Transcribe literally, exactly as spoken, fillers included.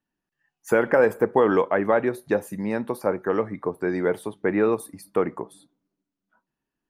Cerca de este pueblo hay varios yacimientos arqueológicos de diversos períodos históricos.